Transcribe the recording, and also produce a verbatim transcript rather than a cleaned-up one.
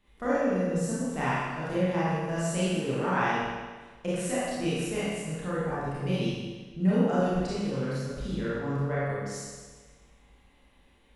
further than the simple fact of their having thus safely arrived. Except the expense incurred by the committee, no other particulars appear on the records.